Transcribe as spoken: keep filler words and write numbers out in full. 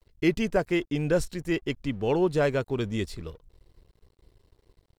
এটি তাকে ইন্ডাস্ট্রিতে একটি বড় জায়গা করে দিয়েছিল।